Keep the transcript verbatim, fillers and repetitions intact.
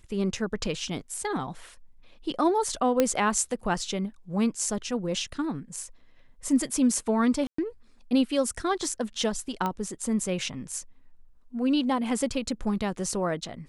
the interpretation itself, he almost always asks the question whence such a wish comes, since it seems foreign to him and he feels conscious of just the opposite sensations. We need not hesitate to point out this origin.